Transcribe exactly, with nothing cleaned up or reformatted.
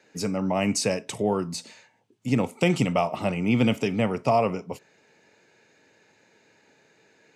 in their mindset towards, you know, thinking about hunting, even if they've never thought of it before.